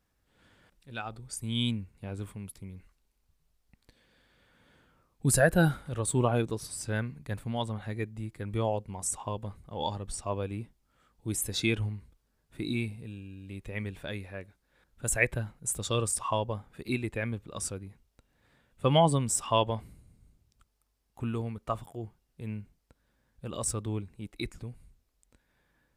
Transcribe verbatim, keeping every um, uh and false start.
اللي قعدوا سنين يعزفوا المسلمين. وساعتها الرسول عليه الصلاة والسلام كان في معظم الحاجات دي كان بيقعد مع الصحابة او اقرب الصحابة ليه ويستشيرهم في ايه اللي يتعمل في اي حاجة. فساعتها استشار الصحابة في ايه اللي يتعمل في الأسرة دي. فمعظم الصحابة كلهم اتفقوا ان الأسرة دول يتقتلوا